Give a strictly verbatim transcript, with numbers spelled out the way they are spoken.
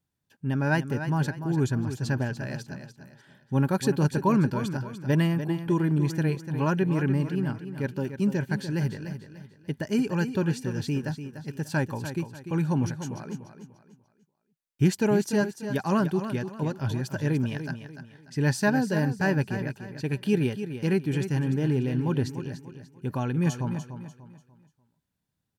Nämä väitteet maansa kuuluisemmasta säveltäjästä. Vuonna kaksituhattakolmetoista Venäjän kulttuuriministeri Vladimir Medina kertoi Interfax-lehdelle, että ei ole todisteita siitä, että Tsaikovski oli homoseksuaali. Historioitsijat ja alan tutkijat ovat asiasta eri mieltä, sillä säveltäjän päiväkirjat sekä kirjeet erityisesti hänen veljelleen Modestille, joka oli myös homo,